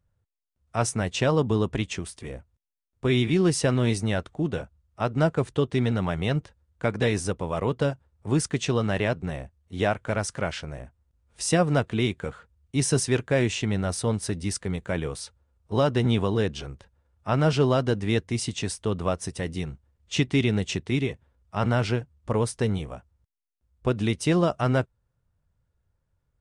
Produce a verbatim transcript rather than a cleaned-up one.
А сначала было предчувствие. Появилось оно из ниоткуда, однако в тот именно момент, когда из-за поворота выскочила нарядная, ярко раскрашенная, вся в наклейках и со сверкающими на солнце дисками колес, Lada Niva Legend, она же Lada две тысячи сто двадцать один, четыре на четыре, она же просто Нива. Подлетела она